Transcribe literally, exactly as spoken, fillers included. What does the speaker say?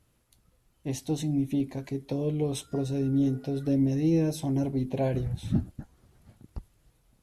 Esto significa que todos los procedimientos de medida son arbitrarios.